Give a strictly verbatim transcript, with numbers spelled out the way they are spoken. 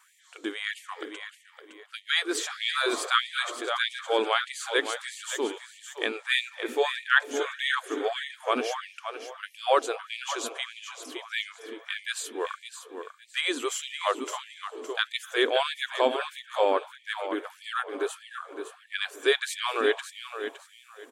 to deviate from it. The way this Sharia is established is that the Almighty selects these Rasul, and then before the actual day of reward and punishment, rewards and punishes people through them in this world. These Rasul are told that if they only give covenant with God, they will be rewarded in this world, and if they dishonor it,